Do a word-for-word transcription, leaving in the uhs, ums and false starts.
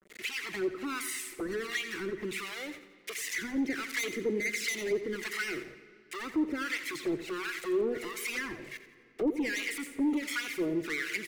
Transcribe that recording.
With our costs growing out of control, it's time to upgrade to the next generation of the cloud. Oracle Cloud Infrastructure, or O C I. O C I is a single platform for your